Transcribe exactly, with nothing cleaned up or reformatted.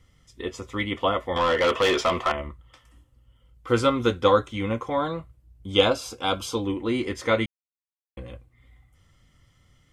It's a three D platformer. I gotta play it sometime. Prism the Dark Unicorn. Yes, absolutely. It's got a in it.